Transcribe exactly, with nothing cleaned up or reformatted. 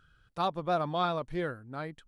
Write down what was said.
Stop about a mile up here, Knight.